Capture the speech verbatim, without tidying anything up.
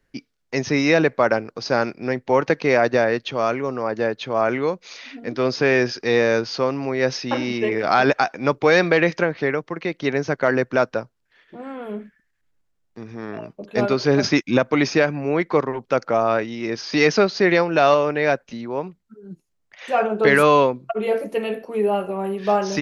y enseguida le paran. O sea, no importa que haya hecho algo, no haya hecho algo. Ujú. Entonces, eh, son muy así, al- a- no pueden ver extranjeros porque quieren sacarle plata. Mm, Ujú. claro, Entonces, claro. sí, la policía es muy corrupta acá y es- sí, eso sería un lado negativo, Mm. Claro, entonces pero habría que tener cuidado ahí, sí, vale.